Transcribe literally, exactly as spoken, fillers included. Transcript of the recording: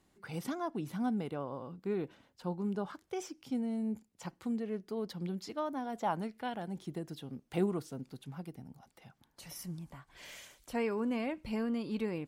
괴상하고 이상한 매력을 조금 더 확대시키는 작품들을 또 점점 찍어나가지 않을까라는 기대도 좀 배우로서는 또 좀 하게 되는 것 같아요. 좋습니다. 저희 오늘 배우는 일요일